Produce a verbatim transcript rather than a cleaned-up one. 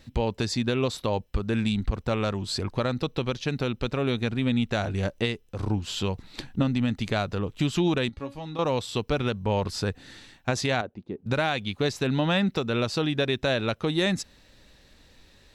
ipotesi dello stop dell'import alla Russia. Il quarantotto per cento del petrolio che arriva in Italia è russo, non dimenticatelo. Chiusura in profondo rosso per le borse asiatiche. Draghi, questo è il momento della solidarietà e l'accoglienza.